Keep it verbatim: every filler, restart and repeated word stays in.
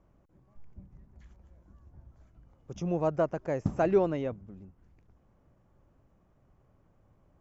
Почему вода такая соленая, блин?